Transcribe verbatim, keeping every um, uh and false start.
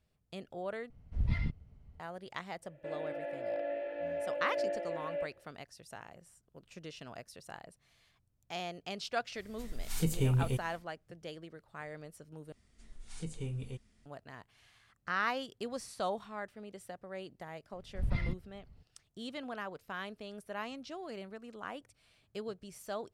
in order reality, I had to blow everything up. So I actually took a long break from exercise, well, traditional exercise, and and structured movement, you know, outside of like the daily requirements of moving and whatnot. I it was so hard for me to separate diet culture from movement. Even when I would find things that I enjoyed and really liked, it would be so